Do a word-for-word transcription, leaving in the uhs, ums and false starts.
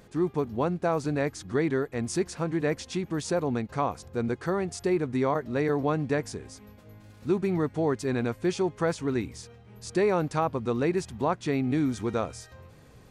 throughput one thousand x greater and six hundred x cheaper settlement cost than the current state-of-the-art Layer one dexes. Looping reports in an official press release. Stay on top of the latest blockchain news with us.